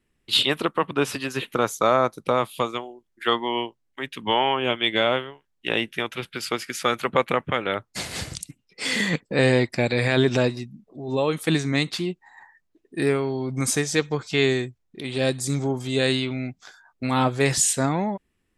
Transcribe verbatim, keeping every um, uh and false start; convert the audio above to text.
A gente entra pra poder se desestressar, tentar fazer um jogo muito bom e amigável. E aí tem outras pessoas que só entram pra atrapalhar. É, cara, é realidade. O LoL, infelizmente, eu não sei se é porque eu já desenvolvi aí um, uma aversão